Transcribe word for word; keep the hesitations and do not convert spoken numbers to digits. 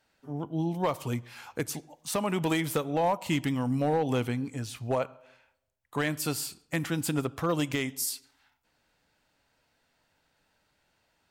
R- roughly, it's someone who believes that law-keeping or moral living is what grants us entrance into the pearly gates